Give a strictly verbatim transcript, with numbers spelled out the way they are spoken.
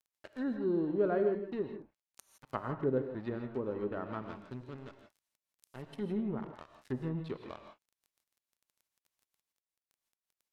日子越来越近，反而觉得时间过得有点慢慢吞吞的。哎，距离远了，时间久了，